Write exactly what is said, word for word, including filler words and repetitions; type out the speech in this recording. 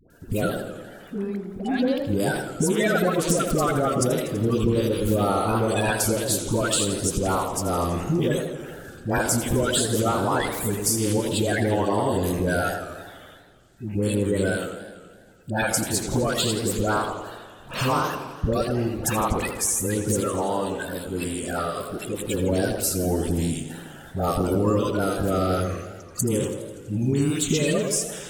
Ja. Yeah. So we have a bunch of stuff to talk about today. A little bit of, uh, I'm going to ask some questions about, um, yeah, lots of questions about life and seeing what you have going on. And, uh, then we're going to ask some questions about hot button topics, things that are on the, uh, the webs or the, uh, the world of, uh, you know, news channels.